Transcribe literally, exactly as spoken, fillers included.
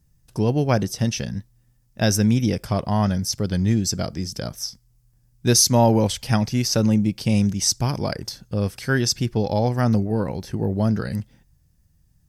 global-wide attention as the media caught on and spread the news about these deaths. This small Welsh county suddenly became the spotlight of curious people all around the world who were wondering,